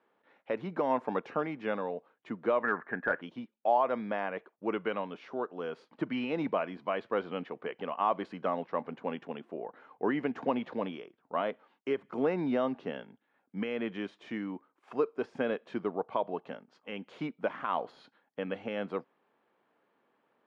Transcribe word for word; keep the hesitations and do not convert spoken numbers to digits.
Had he gone from Attorney General to Governor of Kentucky, he automatic would have been on the short list to be anybody's vice presidential pick. You know, obviously Donald Trump in twenty twenty-four or even twenty twenty-eight, right? If Glenn Youngkin manages to flip the Senate to the Republicans and keep the House in the hands of